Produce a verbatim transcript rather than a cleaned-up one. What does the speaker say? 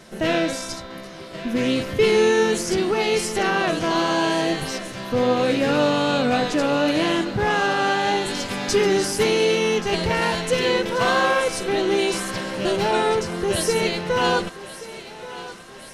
Thirst, refuse to waste our lives, for you're our joy and prize. To see the captive hearts released, the hurt, the sick, the